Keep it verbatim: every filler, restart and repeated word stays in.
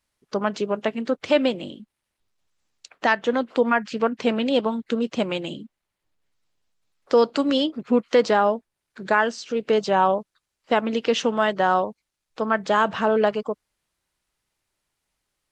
তোমার জীবনটা কিন্তু থেমে নেই, তার জন্য তোমার জীবন থেমে নেই এবং তুমি থেমে নেই। তো তুমি ঘুরতে যাও, গার্লস ট্রিপে যাও, ফ্যামিলিকে সময় দাও, তোমার যা ভালো লাগে